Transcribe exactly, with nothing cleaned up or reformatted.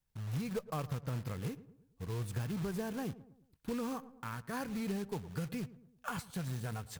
Gig अर्थतन्त्रले रोजगारी बजारलाई पुनः आकार दिइरहेको गति आश्चर्यजनक छ।